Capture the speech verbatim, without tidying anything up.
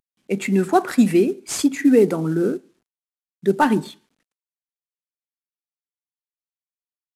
est une voie privée située dans le de Paris.